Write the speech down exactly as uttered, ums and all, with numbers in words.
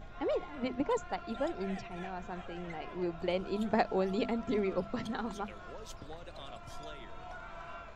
I mean, because like even in China or something, like we'll blend in, but only until we open our mouth.